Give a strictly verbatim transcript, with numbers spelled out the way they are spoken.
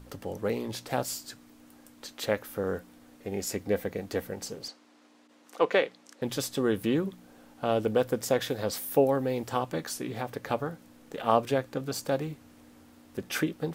multiple range tests to check for any significant differences. Okay, and just to review, uh, the method section has four main topics that you have to cover: the object of the study, the treatment